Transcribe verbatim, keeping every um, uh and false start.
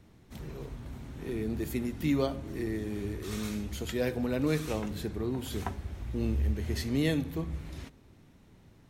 En definitiva, eh, en sociedades como la nuestra, donde se produce un envejecimiento,